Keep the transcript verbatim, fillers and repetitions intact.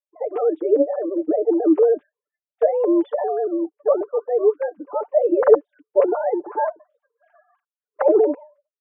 technology has made a number of strange and wonderful things over the past eight years, or nine perhaps. Amy,